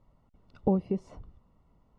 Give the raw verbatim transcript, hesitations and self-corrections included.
офис